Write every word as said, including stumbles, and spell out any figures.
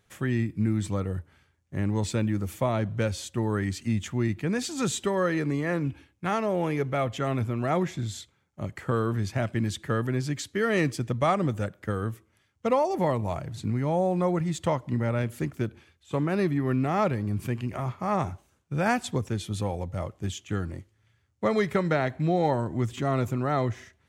free newsletter, and we'll send you the five best stories each week. And this is a story, in the end, not only about Jonathan Rauch's uh, curve, his happiness curve, and his experience at the bottom of that curve, but all of our lives. And we all know what he's talking about. I think that so many of you are nodding and thinking, aha, that's what this was all about, this journey. When we come back, more with Jonathan Rauch